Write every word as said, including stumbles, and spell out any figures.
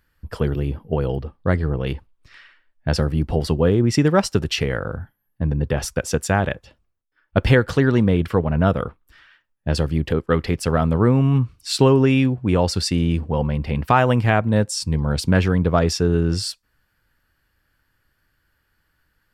clearly oiled regularly. As our view pulls away, we see the rest of the chair, and then the desk that sits at it. A pair clearly made for one another. As our view to- rotates around the room, slowly, we also see well-maintained filing cabinets, numerous measuring devices.